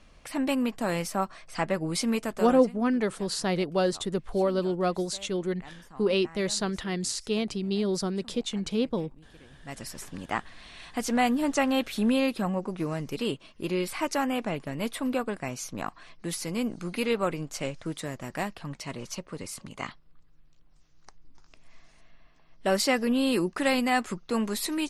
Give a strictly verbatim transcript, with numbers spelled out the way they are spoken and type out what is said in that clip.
삼백 미터에서 사백오십 미터 떨어진 What a wonderful sight it was to the poor little Ruggles children who ate their sometimes scanty meals on the kitchen table. 맞았었습니다. 하지만 현장의 비밀 경호국 요원들이 이를 사전에 발견해 총격을 가했으며 루스는 무기를 버린 채 도주하다가 경찰에 체포됐습니다. 러시아군이 우크라이나 북동부 수미